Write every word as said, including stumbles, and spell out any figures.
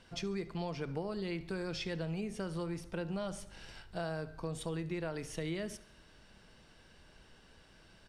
Znači uvijek može bolje i to je još jedan izazov ispred nas, konsolidirali se jesmo.